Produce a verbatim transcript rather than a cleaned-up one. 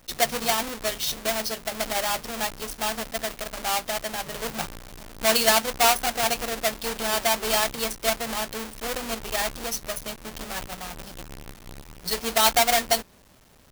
કથિરિયાનું વર્ષ બે હજાર પંદરના રાત્રોના કેસમાં ધરપકડ કરવામાં આવતા તેના વિરોધમાં મોડી રાત ઉપવાસના કાર્યકરો ભડકી ઉઠ્યા હતા. બીઆરટીએસ ડેપોમાં તોડફોડ અને બીઆરટીએસ બસને ફૂંકી મારવામાં આવી હતી, જેથી વાતાવરણ